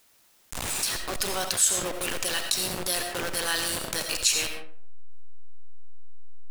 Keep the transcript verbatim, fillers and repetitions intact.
Ho trovato solo quello della Kinder, quello della Lindt, eccetera.